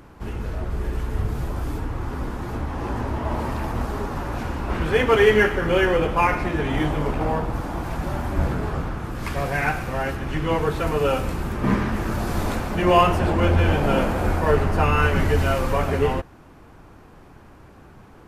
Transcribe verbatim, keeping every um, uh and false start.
Is anybody in here familiar with epoxies? Have you used them before? About half. All right. Did you go over some of the nuances with it, and the, as far as the time and getting out of the bucket?